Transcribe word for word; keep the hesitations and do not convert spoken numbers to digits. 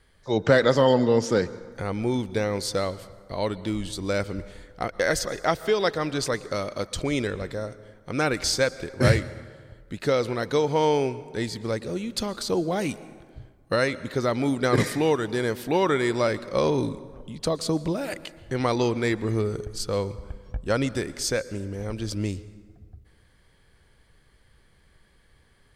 Cool, Pac, that's all I'm gonna say. I moved down south. All the dudes used to laugh at me. I, I, I feel like I'm just like a, a tweener. Like I, I'm not accepted, right? Because when I go home, they used to be like, "Oh, you talk so white," right? Because I moved down to Florida. Then in Florida, they like, "Oh, you talk so black" in my little neighborhood. So y'all need to accept me, man. I'm just me.